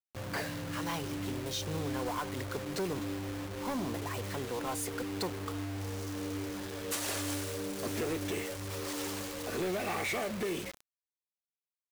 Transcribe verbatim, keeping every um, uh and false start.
عمايلك المجنونة وعقلك الظلم هم اللي هيخلوا راسك الطق. طب يا بنتي اغلب الأعصاب دي